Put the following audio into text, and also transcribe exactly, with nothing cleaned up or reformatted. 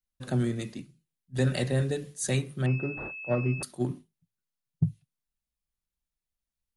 community, then attended Saint Michael's College School.